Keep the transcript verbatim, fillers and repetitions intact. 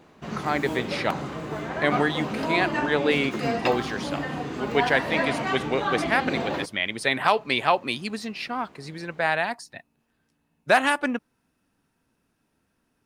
kind of in shock, and where you can't really compose yourself, which I think is was what was happening with this man. He was saying, "Help me, help me." He was in shock because he was in a bad accident. That happened to